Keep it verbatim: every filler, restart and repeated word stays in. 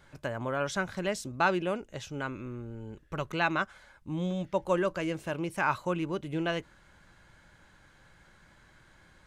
Carta de amor a los ángeles, Babylon es una mmm, proclama un poco loca y enfermiza a Hollywood y una de